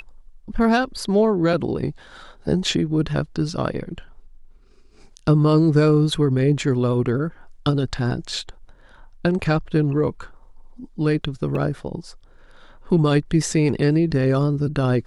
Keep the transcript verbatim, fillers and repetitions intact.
perhaps more readily than she would have desired. Among those were Major Loder, unattached, and Captain Rook, late of the Rifles, who might be seen any day on the dike